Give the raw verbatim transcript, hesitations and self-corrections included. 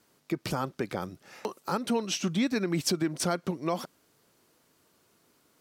geplant begann. Anton studierte nämlich zu dem Zeitpunkt noch